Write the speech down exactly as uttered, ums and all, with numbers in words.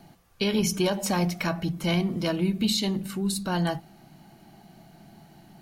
Er ist derzeit Kapitän der libyschen Fußballnationalmannschaft.